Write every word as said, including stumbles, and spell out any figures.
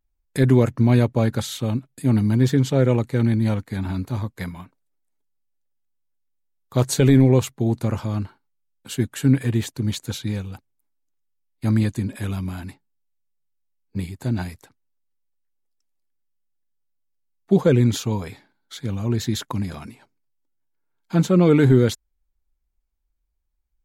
Edward majapaikassaan, jonne menisin sairaalakäynnin jälkeen häntä hakemaan. Katselin ulos puutarhaan, syksyn edistymistä siellä, ja mietin elämääni. Niitä näitä. Puhelin soi. Siellä oli siskoni Anja. Hän sanoi lyhyesti,